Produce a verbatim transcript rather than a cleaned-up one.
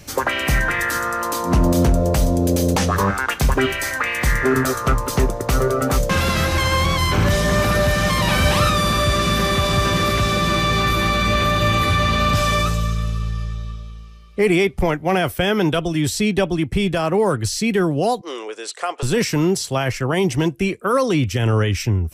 eighty-eight point one F M and W C W P dot org. Cedar Walton with his composition slash arrangement, The Early Generation.